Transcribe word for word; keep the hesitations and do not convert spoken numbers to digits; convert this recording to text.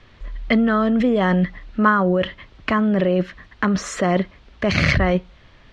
Yno yn fuan mawr ganrif amser dechrau.